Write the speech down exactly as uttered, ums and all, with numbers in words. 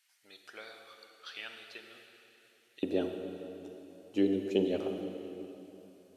Mes pleurs, rien ne t'émeut ? Eh bien, Dieu nous punira.